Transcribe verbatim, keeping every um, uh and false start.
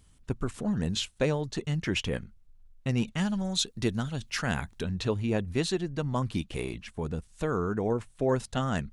The performance failed to interest him, and the animals did not attract until he had visited the monkey cage for the third or fourth time.